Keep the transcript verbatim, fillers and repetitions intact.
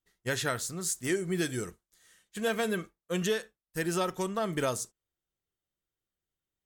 yaşarsınız diye ümit ediyorum. Şimdi efendim önce Terizarkon'dan biraz